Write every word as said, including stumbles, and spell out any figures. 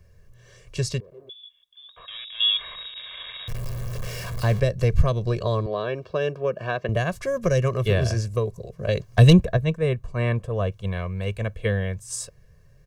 Just to... I bet they probably online planned what happened after, but I don't know if yeah. it was as vocal, right? I think I think they had planned to, like, you know, make an appearance